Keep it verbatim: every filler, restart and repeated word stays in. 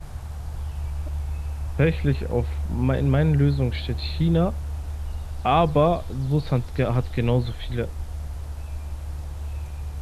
Tatsächlich auf mein, in meinen Lösungen steht China, aber Russland ge- hat genauso viele.